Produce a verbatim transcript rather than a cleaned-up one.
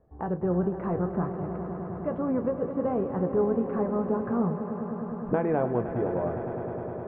At Ability Chiropractic. Schedule your visit today at ability chiro dot com. ninety-nine point one P L R.